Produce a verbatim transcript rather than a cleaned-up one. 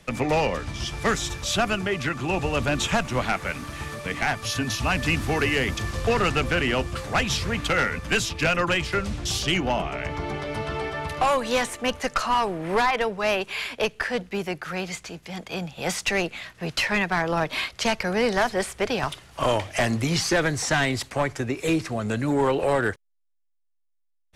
For Lords, first seven major global events had to happen. They have since nineteen forty-eight. Order the video Christ Return. This generation, see why. Oh yes, make the call right away. It could be the greatest event in history, the return of our Lord. Jack, I really love this video. Oh, and these seven signs point to the eighth one, the New World Order.